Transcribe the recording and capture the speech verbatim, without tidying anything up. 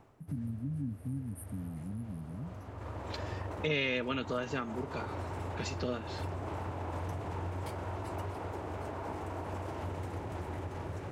Eh, bueno, todas llevan burka, casi todas.